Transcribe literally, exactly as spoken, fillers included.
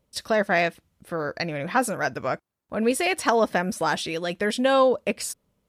to clarify if, for anyone who hasn't read the book, when we say it's hella femme slashy, like there's no ex-